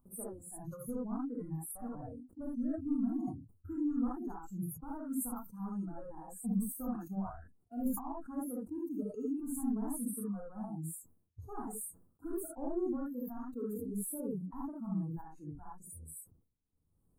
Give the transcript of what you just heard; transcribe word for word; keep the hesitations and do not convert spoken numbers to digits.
So essential to a wanderiness that way, like European linen, premium luggage options, buttery soft Italian leather bags, and so much more. And it's all priced at fifty to eighty percent less than similar brands. Plus, Prince only works with factories that use safe and ethical manufacturing practices.